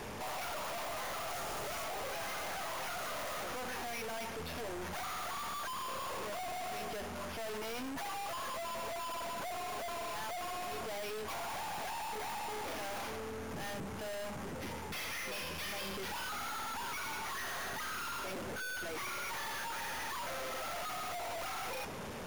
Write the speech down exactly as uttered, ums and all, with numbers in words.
It wasn't very nice at all. We just thrown in, every day, and uh, recommended things that place.